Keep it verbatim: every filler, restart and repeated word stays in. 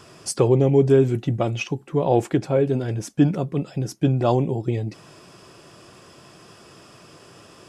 Das Stoner-Modell wird die Bandstruktur aufgeteilt in eine Spin-up und eine Spin-down Orientierung.